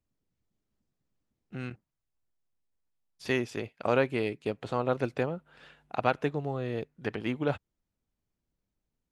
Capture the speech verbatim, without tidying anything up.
Mm, sí, sí. Ahora que, que empezamos a hablar del tema, aparte como de, de películas